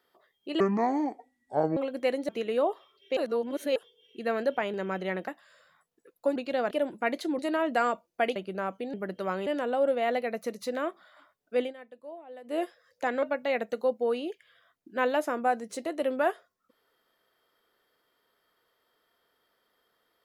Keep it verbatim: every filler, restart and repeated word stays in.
இல்லைன்னா அவங்களுக்கு தெரிஞ்சதிலையோ எதுவும் இதை வந்து பயன் இந்த மாதிரியான கொஞ்சம் படிக்கிற வரைக்கும் படித்து முடிச்ச நாள் தான் படிக்கும் தான் பின்படுத்துவாங்க. இல்லை நல்ல ஒரு வேலை கிடச்சிருச்சுன்னா வெளிநாட்டுக்கோ அல்லது தன்னப்பட்ட இடத்துக்கோ போய் நல்லா சம்பாதிச்சுட்டு திரும்ப